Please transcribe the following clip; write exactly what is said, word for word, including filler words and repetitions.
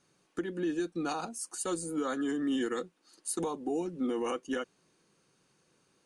приблизит нас к созданию мира, свободного от ядерного оружия.